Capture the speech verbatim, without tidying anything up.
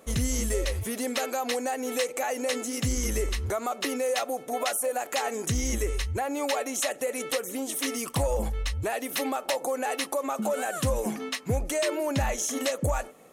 Vidimbanga munanile kaine njidile Gama bine ya bupuba sela kandile Nani wadisha territory vinji fidiko Nadi fuma koko nadi koma kona do Mugemu na ishile kwa